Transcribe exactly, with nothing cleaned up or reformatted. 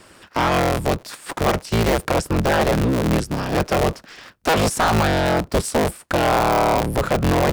А вот в квартире в Краснодаре, ну, не знаю, это вот та же самая тусовка в выходной,